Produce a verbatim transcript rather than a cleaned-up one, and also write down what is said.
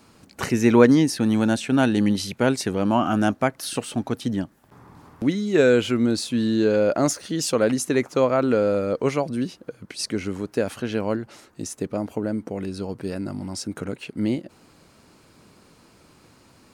Très éloigné, c'est au niveau national. Les municipales, c'est vraiment un impact sur son quotidien. Oui, euh, je me suis euh, inscrit sur la liste électorale euh, aujourd'hui, euh, puisque je votais à Frégérolles, et c'était pas un problème pour les européennes à mon ancienne coloc, mais